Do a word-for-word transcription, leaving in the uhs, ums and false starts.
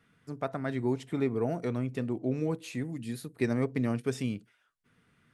Um patamar de GOAT que o LeBron, eu não entendo o motivo disso, porque na minha opinião, tipo assim,